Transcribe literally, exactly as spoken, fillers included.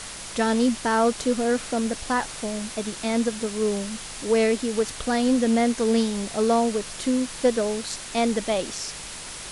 Johnny bowed to her from the platform at the end of the room, where he was playing the mandolin along with two fiddles and the bass.